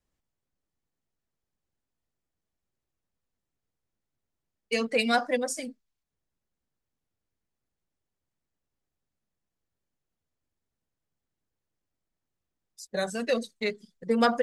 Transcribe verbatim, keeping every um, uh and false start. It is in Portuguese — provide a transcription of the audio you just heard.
Eu tenho uma prima assim. Graças a Deus, porque eu tenho uma